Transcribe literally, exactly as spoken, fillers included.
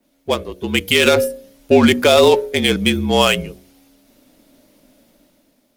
Cuando tú me quieras, publicado en el mismo año.